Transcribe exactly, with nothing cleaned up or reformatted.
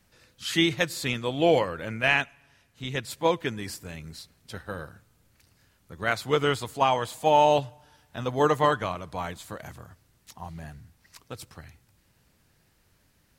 She had seen the Lord, and that he had spoken these things to her. The grass withers, the flowers fall, and the word of our God abides forever. Amen. Let's pray.